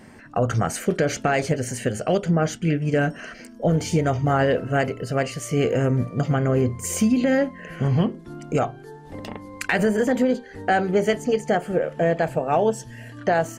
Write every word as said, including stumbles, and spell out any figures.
Automas Futterspeicher, das ist für das Automas-Spiel wieder. Und hier nochmal, soweit ich das sehe, ähm, nochmal neue Ziele. Mhm. Ja. Also es ist natürlich, ähm, wir setzen jetzt dafür, äh, da voraus, dass